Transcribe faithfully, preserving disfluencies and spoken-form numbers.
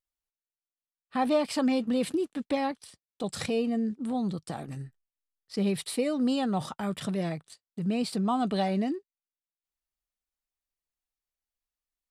Haar werkzaamheid bleef niet beperkt tot genen wondertuinen. Ze heeft veel meer nog uitgewerkt. De meeste mannenbreinen